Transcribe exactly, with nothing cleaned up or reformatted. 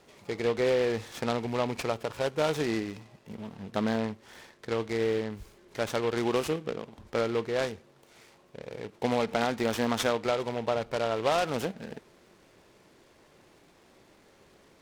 que creo que se nos han acumulado mucho las tarjetas y, y bueno, también creo que, que es algo riguroso, pero, pero es lo que hay. Eh, como el penalti ha sido demasiado claro como para esperar al V A R, no sé.